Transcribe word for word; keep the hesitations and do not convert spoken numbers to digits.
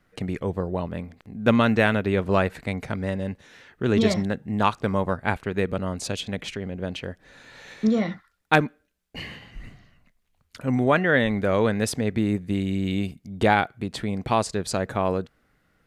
can be overwhelming. The mundanity of life can come in and really just yeah. n- knock them over after they've been on such an extreme adventure. Yeah. I'm I'm wondering though, and this may be the gap between positive psychology